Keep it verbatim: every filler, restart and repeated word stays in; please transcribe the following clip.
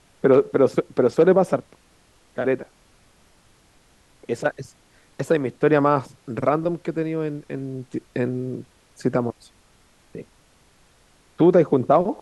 Pero, pero, su- pero suele pasar, caleta. Esa es, esa es mi historia más random que he tenido en, en, en Citamos. Sí. ¿Tú te has juntado?